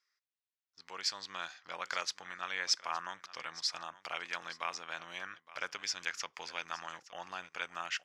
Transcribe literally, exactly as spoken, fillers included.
S Borisom sme veľakrát spomínali aj spánok, ktorému sa na pravidelnej báze venujem, preto by som ťa chcel pozvať na moju online prednášku